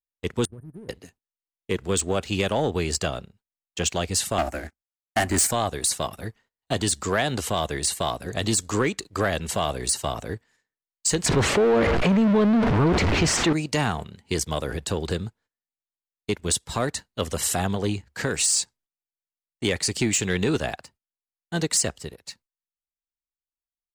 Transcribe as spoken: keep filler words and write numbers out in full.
It was what he did. It was what he had always done, just like his father, and his father's father, and his grandfather's father, and his great-grandfather's father. Since before anyone wrote history down, his mother had told him. It was part of the family curse. The executioner knew that, and accepted it.